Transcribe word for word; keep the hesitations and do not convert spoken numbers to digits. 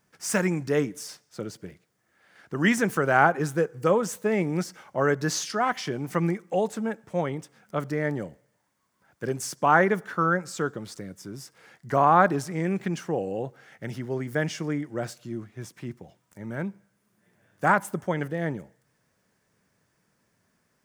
setting dates, so to speak. The reason for that is that those things are a distraction from the ultimate point of Daniel, that in spite of current circumstances, God is in control and he will eventually rescue his people. Amen? That's the point of Daniel.